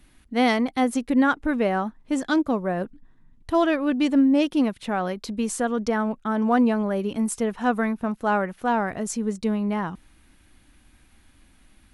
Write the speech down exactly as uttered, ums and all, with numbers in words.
Then, as he could not prevail, his uncle wrote, told her it would be the making of Charlie to be settled down on one young lady instead of hovering from flower to flower as he was doing now.